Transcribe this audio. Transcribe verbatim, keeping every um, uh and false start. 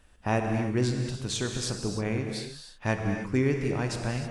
Had we risen to the surface of the waves? Had we cleared the ice bank?